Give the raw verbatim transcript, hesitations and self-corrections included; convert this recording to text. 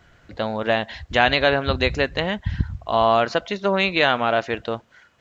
हूँ, जाने का भी हम लोग देख लेते हैं और सब चीज़ तो हो ही गया हमारा फिर तो।